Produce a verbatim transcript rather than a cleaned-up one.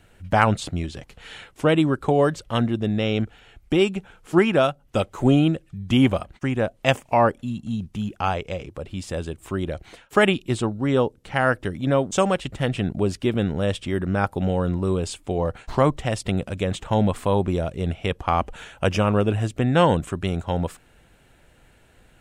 bounce music. Freddie records under the name Big Freedia, the Queen Diva. Freedia, F R E E D I A, but he says it Freedia. Freddie is a real character. You know, so much attention was given last year to Macklemore and Lewis for protesting against homophobia in hip-hop, a genre that has been known for being homophobic.